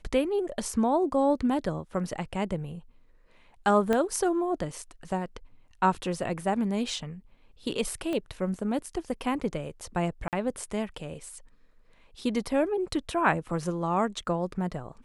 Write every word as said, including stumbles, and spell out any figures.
obtaining a small gold medal from the Academy, although so modest that, after the examination, he escaped from the midst of the candidates by a private staircase. He determined to try for the large gold medal.